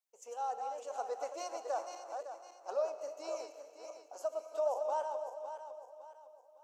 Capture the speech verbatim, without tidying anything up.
יצירה האדירים שלך, ותטיב איתה. הלא אם תטיב, עזוב אותו, מה אתה?